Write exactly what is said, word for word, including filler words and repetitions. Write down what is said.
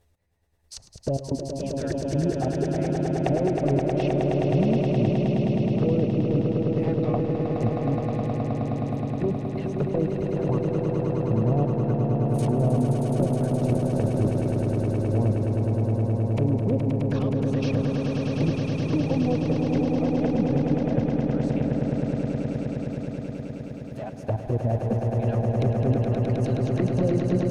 Spelled either B I L O G E or Hancock. Book is the place for not from one. The written composition is almost that's that's what that's you know.